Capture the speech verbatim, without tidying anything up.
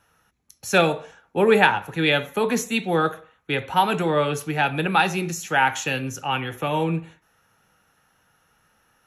So what do we have? Okay, we have focused deep work, we have Pomodoros, we have minimizing distractions on your phone,